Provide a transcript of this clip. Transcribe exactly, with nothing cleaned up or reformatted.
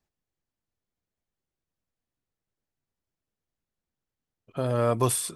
أه بص،